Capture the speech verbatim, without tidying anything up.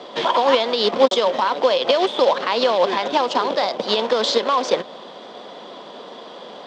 公园里不只有滑轨、溜索，还有弹跳床等，体验各式冒险。